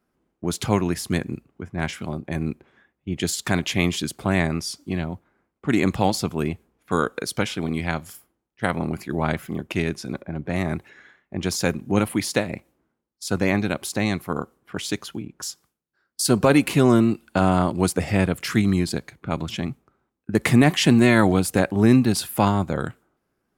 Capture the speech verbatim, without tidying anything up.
was totally smitten with Nashville, and, and he just kind of changed his plans, you know, pretty impulsively, for especially when you have traveling with your wife and your kids and, and a band, and just said, what if we stay? So they ended up staying for, for six weeks. So Buddy Killen uh, was the head of Tree Music Publishing. The connection there was that Linda's father